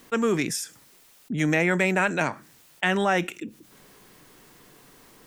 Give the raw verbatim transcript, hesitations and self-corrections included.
the movies, you may or may not know. And like,